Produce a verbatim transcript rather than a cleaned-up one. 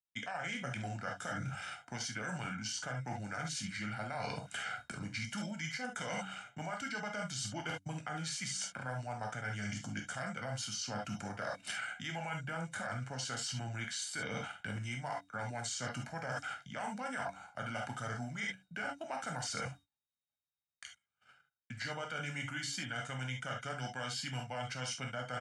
A I bagi memudahkan prosedur meluluskan permohonan sijil halal. Teknologi itu dijangka membantu jabatan tersebut menganalisis ramuan makanan yang digunakan dalam sesuatu produk. Ia memandangkan proses memeriksa dan menyimak ramuan satu produk yang banyak adalah perkara rumit dan memakan masa. Jabatan Imigresen akan meningkatkan operasi membancas pendatang